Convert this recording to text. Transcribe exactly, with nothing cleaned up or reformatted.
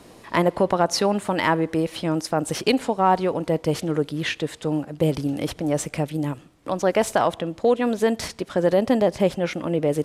Eine Kooperation von R B B vierundzwanzig Inforadio und der Technologiestiftung Berlin. Ich bin Jessica Wiener. Unsere Gäste auf dem Podium sind die Präsidentin der Technischen Universität